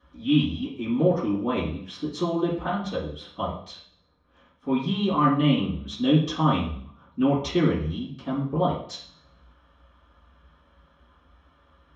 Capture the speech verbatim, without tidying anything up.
Ye immortal waves that saw Lepanto's fight, For ye are names no time nor tyranny can blight.